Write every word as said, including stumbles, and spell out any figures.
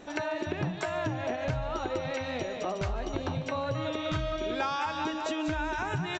भवानी मोरी लाल चुनर